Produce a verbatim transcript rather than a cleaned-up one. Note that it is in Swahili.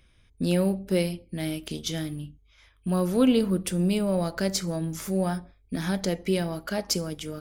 nyeupe na ya kijani. Mwavuli hutumiwa wakati wa mvua na hata pia wakati wa jua